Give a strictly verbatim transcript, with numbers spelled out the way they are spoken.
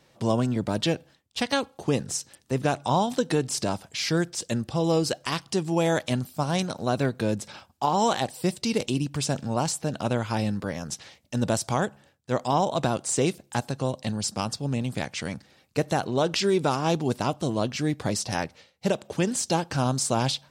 Blowing your budget? Check out Quince. They've got all the good stuff, shirts and polos, activewear, and fine leather goods, all at fifty to eighty percent less than other high-end brands. And the best part? They're all about safe, ethical, and responsible manufacturing. Get that luxury vibe without the luxury price tag. Hit up quince.com slash